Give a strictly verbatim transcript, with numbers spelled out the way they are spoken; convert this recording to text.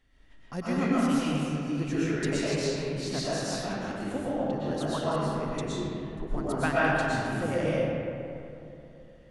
I do not think the true taste satisfactorily formed unless one is prepared to put one's back into the fair.